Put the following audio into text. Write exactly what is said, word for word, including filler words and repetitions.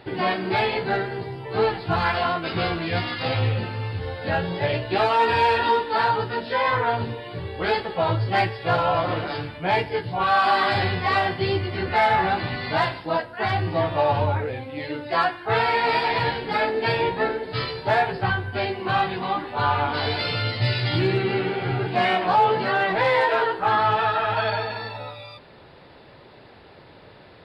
And neighbors will smile on the gloomiest day. Just take your little troubles and share them with the folks next door. Makes it twice as easy to bear them. That's what friends are for. If you've got friends and neighbors, there's something money won't buy. You can hold your head up high.